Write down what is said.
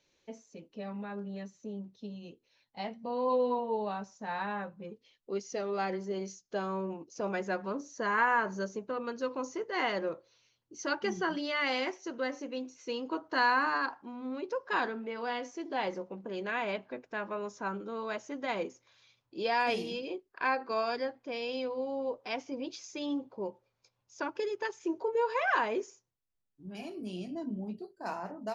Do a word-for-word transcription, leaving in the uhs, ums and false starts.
Esse que é uma linha assim que é boa, sabe? Os celulares eles estão são mais avançados, assim, pelo menos eu considero. Só que essa Hum. linha S do S vinte e cinco tá muito caro. O meu é S dez. Eu comprei na época que tava lançando o S dez. E Sim. aí agora tem o S vinte e cinco. Só que ele tá cinco mil reais. Menina, é muito caro.